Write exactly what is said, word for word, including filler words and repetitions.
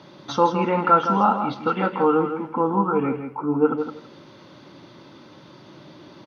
Khaxoggiren kasua historiak oroituko du bere krudeltasunagatik.